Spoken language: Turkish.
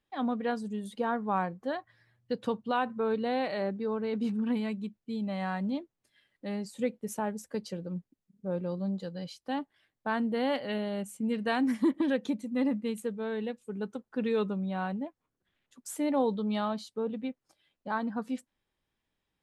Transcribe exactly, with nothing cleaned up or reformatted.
ama biraz rüzgar vardı. Ve toplar böyle e, bir oraya bir buraya gitti yine yani. E, sürekli servis kaçırdım. Böyle olunca da işte. Ben de e, sinirden raketi neredeyse böyle fırlatıp kırıyordum yani. Çok sinir oldum ya. İşte böyle bir yani hafif